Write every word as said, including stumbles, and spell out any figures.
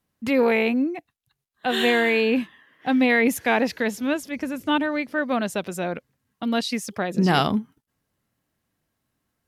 doing a very a merry Scottish Christmas because it's not her week for a bonus episode unless she surprises no. you. No.